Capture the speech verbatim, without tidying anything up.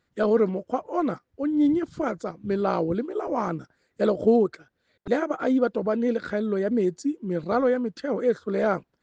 ya hore mokgwa ona o nyenyefatsa melao le melawana ya lekgotla le ha baahi ba tobane le kgaello ya metsi, meralo ya metheo e hlolehang